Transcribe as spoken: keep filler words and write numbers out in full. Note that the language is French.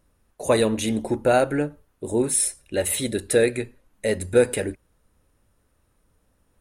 Croyant Jim coupable, Ruth, la fille de Tug, aide Buck à le